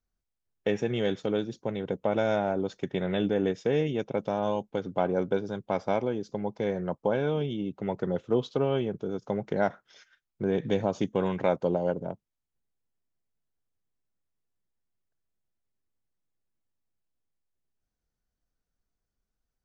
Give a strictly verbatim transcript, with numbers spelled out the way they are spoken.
Ese nivel solo es disponible para los que tienen el D L C y he tratado pues varias veces en pasarlo y es como que no puedo y como que me frustro y entonces como que ah, de- dejo así por un rato, la verdad.